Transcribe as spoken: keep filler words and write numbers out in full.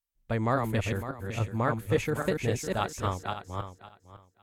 by Mark Fisher of mark fisher fitness dot com.